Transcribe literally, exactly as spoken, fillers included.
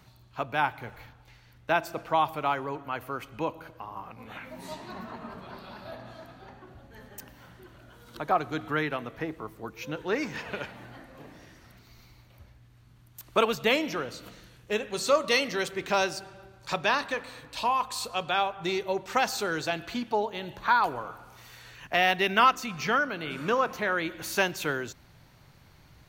Habakkuk. That's the prophet I wrote my first book on. I got a good grade on the paper, fortunately. But it was dangerous. It was so dangerous because Habakkuk talks about the oppressors and people in power. And in Nazi Germany, military censors.